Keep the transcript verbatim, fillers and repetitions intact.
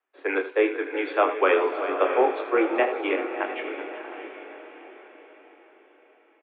In the state of New South Wales, the Hawkesbury Nepean catchment.